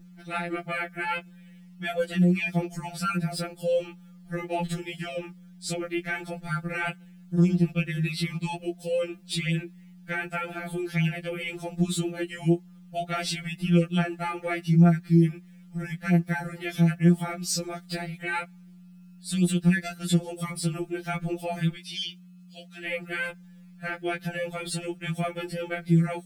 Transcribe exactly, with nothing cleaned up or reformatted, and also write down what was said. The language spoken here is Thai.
คลายมาปากครับแม้ว่าจะในแง่ของโครงสร้างทางสังคมระบบทุนนิยมสวัสดิการของภาครัฐรวมถึงประเด็นในเชิงตัวบุคคลเช่นการตามหาคนไข้ในตัวเองของผู้สูงอายุโอกาสชีวิตที่ลดหลั่นตามวัยที่มากขึ้นหรือการการุญยฆาตด้วยความสมัครใจครับซึ่งสุดท้ายก็คือส่วนของความสนุกนะครับผมขอให้วิธีหกคะแนนครับหากว่าคะแนนความสนุกในความบันเทิงแบบที่เรา